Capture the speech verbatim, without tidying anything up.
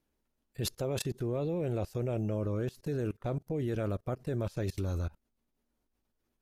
Estaba situado en la zona noroeste del campo y era la parte más aislada.